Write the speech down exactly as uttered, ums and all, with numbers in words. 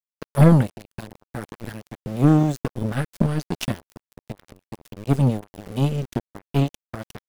only the kind of program that you can use that will maximize the chances of giving you what you need to create project